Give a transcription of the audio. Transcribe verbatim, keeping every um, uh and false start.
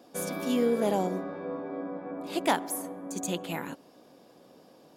Just a few little hiccups to take care of.